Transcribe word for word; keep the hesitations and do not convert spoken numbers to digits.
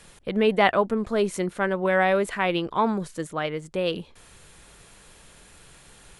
It made that open place in front of where I was hiding almost as light as day.